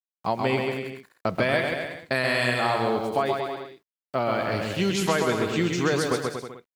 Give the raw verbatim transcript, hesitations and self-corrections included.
I'll make a bag, and I will fight uh, a huge fight with a huge risk, but